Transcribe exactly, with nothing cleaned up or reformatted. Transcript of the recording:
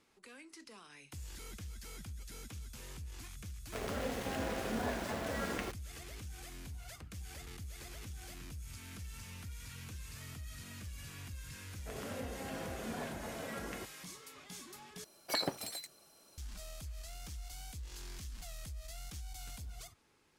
Going to die.